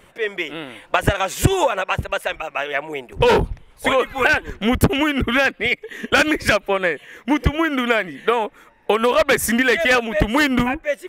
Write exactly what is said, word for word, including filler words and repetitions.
pembe bazala zuwa na basa basa ya mwindu oh so mutu mwindu nani la ni japonais mutu mwindu nani donc honorable Cindy Lekia mutu mwindu